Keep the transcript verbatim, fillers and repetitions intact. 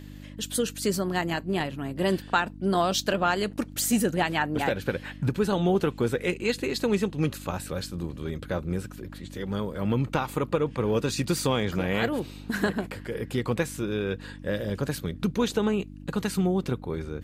As pessoas precisam de ganhar dinheiro, não é? Grande parte de nós trabalha porque precisa de ganhar dinheiro. Mas espera, espera. Depois há uma outra coisa. Este, este é um exemplo muito fácil, este do, do empregado de mesa, que isto é uma, é uma metáfora para, para outras situações, não é? Claro. Que, que, que acontece, uh, acontece muito. Depois também acontece uma outra coisa.